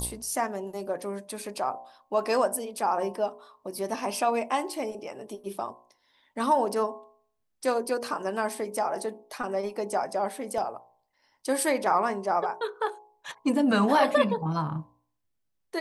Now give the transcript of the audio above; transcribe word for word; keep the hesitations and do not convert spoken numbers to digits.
去厦门那个，就是就是找我给我自己找了一个我觉得还稍微安全一点的地方，然后我就就就躺在那儿睡觉了，就躺在一个角角睡觉了，就睡着了，你知道吧？你在门外睡着了。